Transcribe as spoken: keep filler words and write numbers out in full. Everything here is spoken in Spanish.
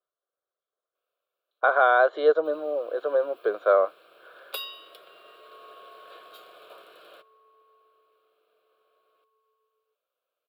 Ajá, sí, eso mismo, eso mismo pensaba.